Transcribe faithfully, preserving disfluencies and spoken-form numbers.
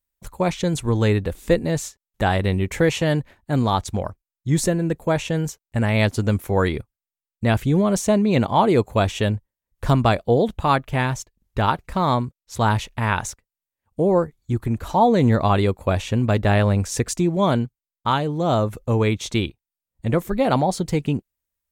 with questions related to fitness, diet and nutrition, and lots more. You send in the questions and I answer them for you. Now, if you want to send me an audio question, come by oldpodcast.com slash ask. Or you can call in your audio question by dialing sixty-one I love O H D. And don't forget, I'm also taking